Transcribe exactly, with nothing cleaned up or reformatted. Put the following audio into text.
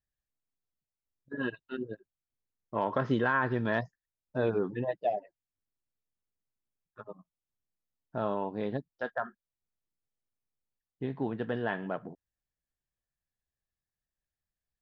เออเอออ๋อก็ซีล่าใช่ไหมเออไม่แน่ใจเออเออโอเคถ้าจะจำที่กูมันจะเป็นแหล่งแบบ